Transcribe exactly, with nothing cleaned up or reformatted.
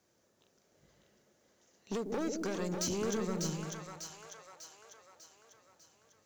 любовь гарантирована